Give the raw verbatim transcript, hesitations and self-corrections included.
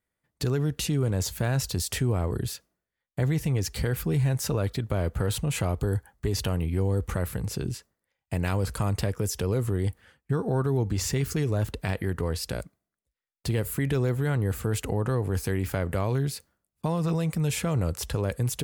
Delivered to you in as fast as two hours. Everything is carefully hand-selected by a personal shopper based on your preferences. And now with contactless delivery, your order will be safely left at your doorstep. To get free delivery on your first order over thirty-five dollars, follow the link in the show notes to let Instagram